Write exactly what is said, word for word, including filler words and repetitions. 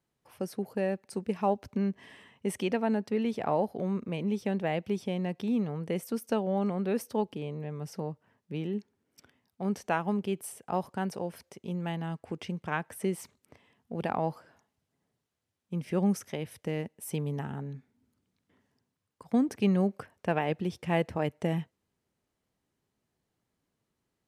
versuche zu behaupten. Es geht aber natürlich auch um männliche und weibliche Energien, um Testosteron und Östrogen, wenn man so will. Und darum geht es auch ganz oft in meiner Coaching-Praxis oder auch in Führungskräfte-Seminaren. Grund genug der Weiblichkeit heute.